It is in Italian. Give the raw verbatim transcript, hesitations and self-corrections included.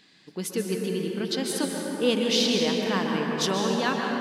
Questi obiettivi di processo e riuscire a trarre gioia